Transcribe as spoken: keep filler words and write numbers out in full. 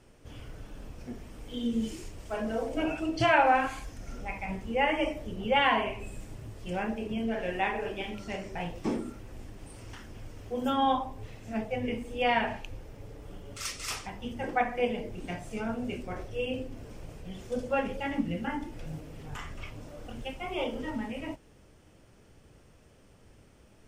Y cuando uno escuchaba la cantidad de actividades que van teniendo a lo largo y ancho del país, uno, Sebastián decía, aquí está parte de la explicación de por qué el fútbol es tan emblemático, porque acá de alguna manera